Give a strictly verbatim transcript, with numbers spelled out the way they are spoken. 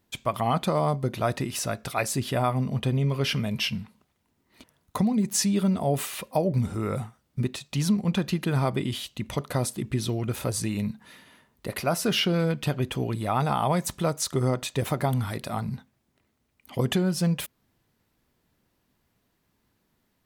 Als Berater begleite ich seit dreißig Jahren unternehmerische Menschen. Kommunizieren auf Augenhöhe. Mit diesem Untertitel habe ich die Podcast-Episode versehen. Der klassische territoriale Arbeitsplatz gehört der Vergangenheit an. Heute sind